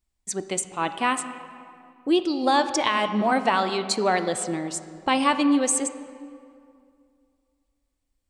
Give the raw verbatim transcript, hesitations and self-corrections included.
With this podcast, we'd love to add more value to our listeners by having you assist